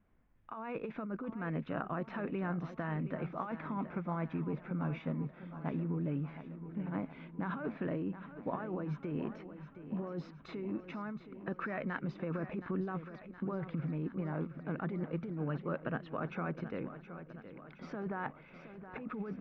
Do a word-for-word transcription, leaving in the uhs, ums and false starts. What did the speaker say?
I, if I'm a good manager, I totally understand that if I can't provide you with promotion, that you will leave. Right? Now, hopefully, what I always did was to try and uh, create an atmosphere where people loved working for me. You know, I didn't. It didn't always work, but that's what I tried to do, so that people would